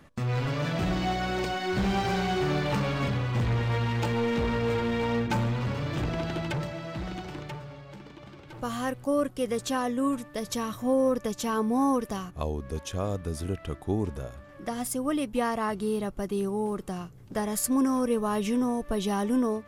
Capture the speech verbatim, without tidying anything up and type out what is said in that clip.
په هر کور کې د چا لور د چا خور د چا مور ده او د چا د زړه ټکور ده داسې ولې بیا راګیره په دې اور ده د رسمونو رواجونو په جالونو